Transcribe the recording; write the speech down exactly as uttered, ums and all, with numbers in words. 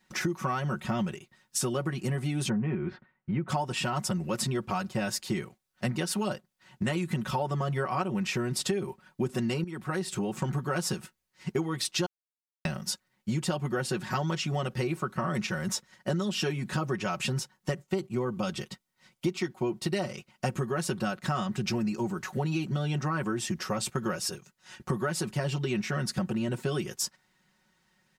True crime or comedy, celebrity interviews or news, you call the shots on what's in your podcast queue. And guess what? Now you can call them on your auto insurance too with the Name Your Price tool from Progressive. It works just like sounds. You tell Progressive how much you want to pay for car insurance, and they'll show you coverage options that fit your budget. Get your quote today at Progressive dot com to join the over twenty-eight million drivers who trust Progressive. Progressive Casualty Insurance Company and Affiliates.